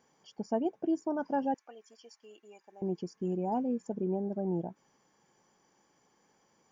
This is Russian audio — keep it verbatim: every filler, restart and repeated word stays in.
что Совет призван отражать политические и экономические реалии современного мира.